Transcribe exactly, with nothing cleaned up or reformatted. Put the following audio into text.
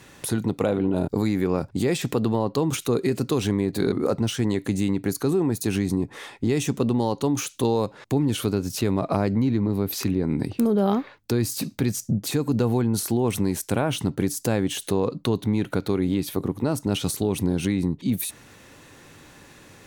абсолютно правильно выявила. Я еще подумал о том, что это тоже имеет отношение к идее непредсказуемости жизни. Я еще подумал о том, что, помнишь вот эта тема, а одни ли мы во Вселенной? Ну да. То есть пред... человеку довольно сложно и страшно представить, что тот мир, который есть вокруг нас, наша сложная жизнь и все...